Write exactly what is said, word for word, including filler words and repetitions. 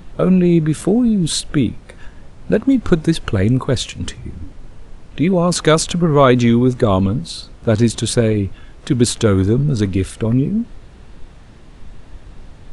Only before you speak, let me put this plain question to you. Do you ask us to provide you with garments, that is to say, to bestow them as a gift on you?